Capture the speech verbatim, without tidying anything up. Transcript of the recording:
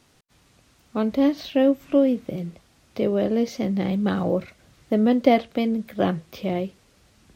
Ond ers rhyw flwyddyn, dyw elusennau mawr ddim yn derbyn grantiau.